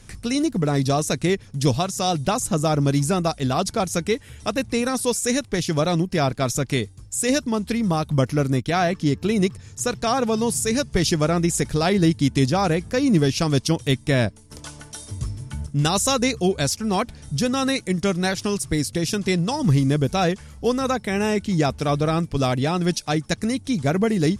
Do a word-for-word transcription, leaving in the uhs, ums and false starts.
Clinic बनाई जा सके जो हर साल दस हज़ार मरीजां दा इलाज कर सके ਅਤੇ तेरह सौ सेहत पेशेवरां ਨੂੰ ਤਿਆਰ ਕਰ ਸਕੇ। सेहत मंत्री मार्क बटलर ने कहा है कि यह क्लिनिक सरकार वालों सेहत पेशेवरां दी सिखलाई लई कीते जा रहे कई निवेशां विचों एक है। नासा दे ओ एस्ट्रोनॉट जिन्हां ने इंटरनेशनल स्पेस स्टेशन ते नौ महीने बिताए, उन्हां दा कहना है कि यात्रा दौरान पुलाड़ियान विच आई तकनीकी गड़बड़ी लई